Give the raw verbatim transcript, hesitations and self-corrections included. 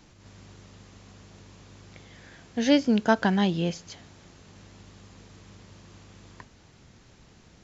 жизнь как она есть